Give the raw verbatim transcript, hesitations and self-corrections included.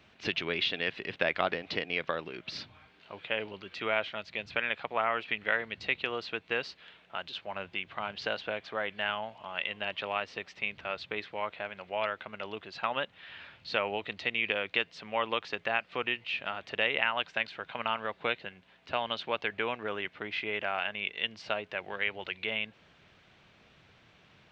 situation if, if that got into any of our loops. Okay, well, the two astronauts, again, spending a couple hours being very meticulous with this. Uh, just one of the prime suspects right now uh, in that July sixteenth uh, spacewalk, having the water come into Luca's helmet. So we'll continue to get some more looks at that footage uh, today. Alex, thanks for coming on real quick and telling us what they're doing. Really appreciate uh, any insight that we're able to gain.